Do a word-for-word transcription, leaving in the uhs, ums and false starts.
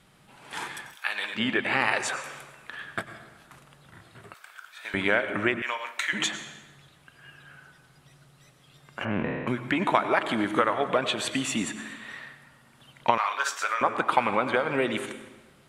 And indeed it has. So we go, ready on coot. And we've been quite lucky. We've got a whole bunch of species on our list that are not the common ones. We haven't really